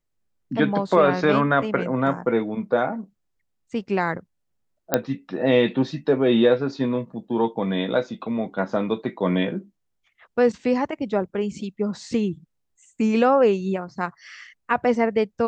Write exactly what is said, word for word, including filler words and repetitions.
Yo te puedo hacer una, emocionalmente y pre- una mental. pregunta. Sí, claro. ¿A ti, eh, tú sí te veías haciendo un futuro con él, así como casándote con él? Pues fíjate que yo al principio sí, sí lo veía, o sea, a pesar de